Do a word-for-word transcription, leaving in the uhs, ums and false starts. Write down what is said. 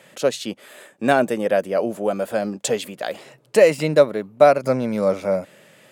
Czości na antenie radia U W M F M. Cześć, witaj. Cześć, dzień dobry. Bardzo mi miło, że